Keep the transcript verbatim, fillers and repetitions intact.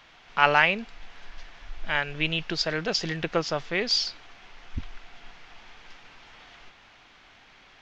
align, and we need to select the cylindrical surface.